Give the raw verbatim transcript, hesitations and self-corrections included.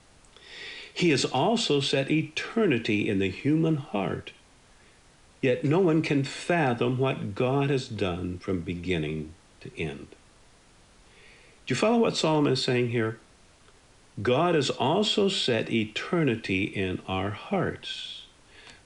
He has also set eternity in the human heart. Yet no one can fathom what God has done from beginning to end. Do you follow what Solomon is saying here? God has also set eternity in our hearts.